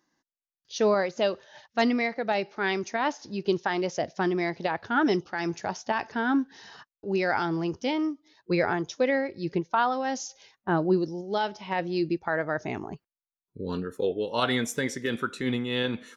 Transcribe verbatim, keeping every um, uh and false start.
Sure. So Fund America by Prime Trust, you can find us at fund america dot com and prime trust dot com. We are on LinkedIn. We are on Twitter. You can follow us. Uh, we would love to have you be part of our family. Wonderful. Well, audience, thanks again for tuning in.